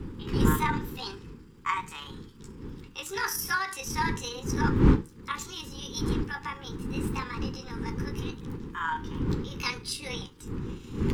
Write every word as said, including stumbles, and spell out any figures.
It is something I eat. It's not salty, salty. It's got. Actually, if you eat it proper meat, this time I didn't overcook it. Okay. You can chew it.